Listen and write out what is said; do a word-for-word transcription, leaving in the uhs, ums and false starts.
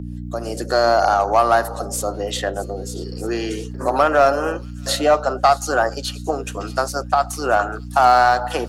关于这个啊 wildlife conservation 的东西，因为我们人需要跟大自然一起共存，但是大自然它可以